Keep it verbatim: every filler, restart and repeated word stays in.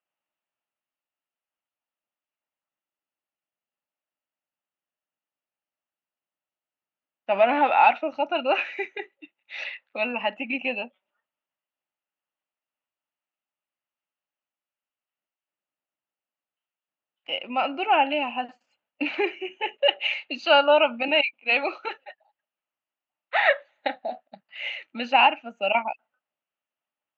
طب انا هبقى عارفة الخطر ده ولا هتيجي كده؟ إيه، مقدور عليها حاسة ان شاء الله ربنا يكرمه مش عارفة الصراحة.